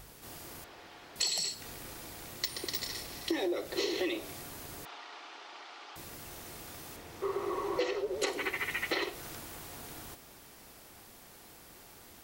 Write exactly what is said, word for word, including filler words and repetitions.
Yeah, look, Vinny.